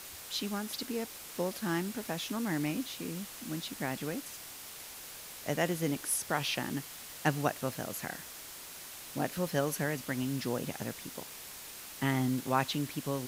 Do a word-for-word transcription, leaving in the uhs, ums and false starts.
she wants to be a full-time professional mermaid she when she graduates. That is an expression of what fulfills her. What fulfills her is bringing joy to other people and watching people